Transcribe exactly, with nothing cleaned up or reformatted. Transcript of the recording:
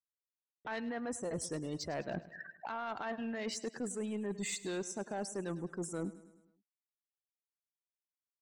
Anneme sesleniyor içeriden. Aa anne işte kızın yine düştü. Sakar senin bu kızın.